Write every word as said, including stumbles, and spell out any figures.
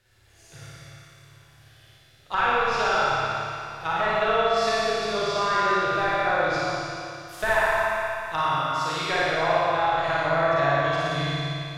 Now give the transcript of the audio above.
I was, uh, I had no symptoms, no signs of the fact that I was fat. Um, so you guys are all about to have a heart attack, most of you.